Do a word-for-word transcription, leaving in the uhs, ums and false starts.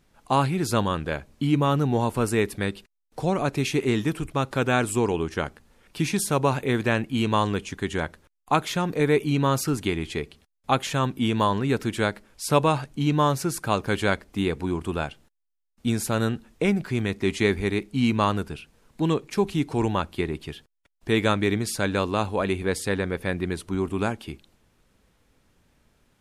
Ahir zamanda imanı muhafaza etmek, kor ateşi elde tutmak kadar zor olacak. Kişi sabah evden imanlı çıkacak, akşam eve imansız gelecek, akşam imanlı yatacak, sabah imansız kalkacak diye buyurdular. İnsanın en kıymetli cevheri imanıdır. Bunu çok iyi korumak gerekir. Peygamberimiz sallallahu aleyhi ve sellem Efendimiz buyurdular ki,